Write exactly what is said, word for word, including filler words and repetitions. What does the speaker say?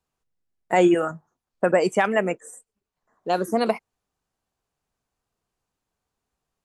ايوه، فبقيتي عامله ميكس. لا بس انا بحب.